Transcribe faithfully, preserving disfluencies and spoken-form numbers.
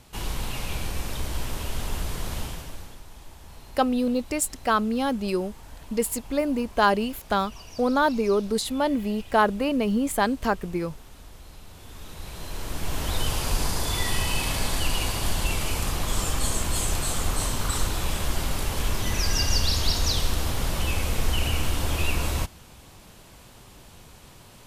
Communist ਕਾਮਿਆਂ ਦਿਓ discipline ਦੀ ਤਾਰੀਫ ਤਾਂ ਉਹਨਾਂ ਦਿਓ ਦੁਸ਼ਮਣ ਵੀ ਕਰਦੇ ਨਹੀਂ ਸਨ ਥੱਕਦਿਓ.